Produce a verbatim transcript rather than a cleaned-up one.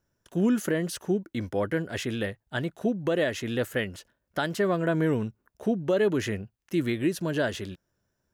School friends खूब important आशिल्ले आनी खूब बरे आशिल्ले फ्रँड्स, तांचे वांगडा मेळून, खूब बरे भशेन, ती वेगळीच मजा आशिल्ली.